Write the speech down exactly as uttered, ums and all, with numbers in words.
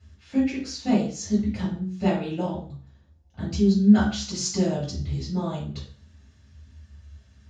Frederick's face had become very long, and he was much disturbed in his mind.